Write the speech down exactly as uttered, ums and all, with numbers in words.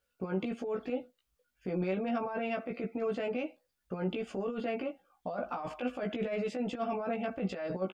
Twenty four थे, female में हमारे यहाँ पे कितने हो जाएंगे, ट्वेंटी फोर हो जाएंगे। और आफ्टर फर्टिलाइजेशन जो हमारे यहाँ पे जायगोट